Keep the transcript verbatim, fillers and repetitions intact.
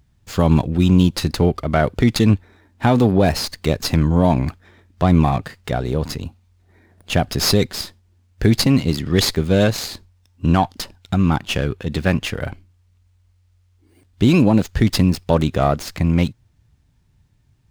from We Need to Talk About Putin, How the West Gets Him Wrong, by Mark Galeotti. Chapter six, Putin is risk-averse, not a macho adventurer. Being one of Putin's bodyguards can make